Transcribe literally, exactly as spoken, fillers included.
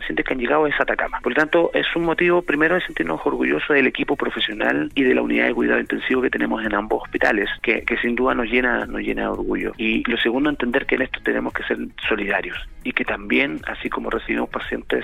pacientes que han llegado es Atacama. Por lo tanto, es un motivo primero de sentirnos orgullosos del equipo profesional y de la unidad de cuidado intensivo que tenemos en ambos hospitales, que, que sin duda nos llena, nos llena de orgullo. Y lo segundo, entender que en esto tenemos que ser solidarios y que también, así como recibimos pacientes